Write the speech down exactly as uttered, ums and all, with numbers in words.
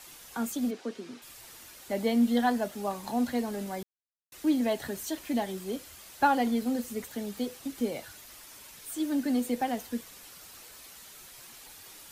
ainsi que des protéines. L'A D N viral va pouvoir rentrer dans le noyau, où il va être circularisé par la liaison de ses extrémités I T R. Si vous ne connaissez pas la structure